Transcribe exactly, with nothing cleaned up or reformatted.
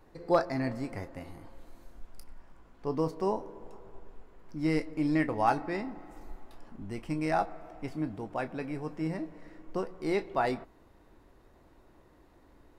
को एनर्जी कहते हैं। तो दोस्तों ये इनलेट वाल पे देखेंगे आप, इसमें दो पाइप लगी होती है। तो एक पाइप